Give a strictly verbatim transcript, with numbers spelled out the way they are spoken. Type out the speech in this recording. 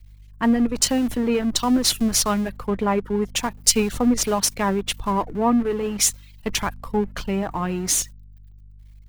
And then a return for Leon Thomas from the Sign record label with track two from his Lost Garage Part one release, a track called Clear Eyes.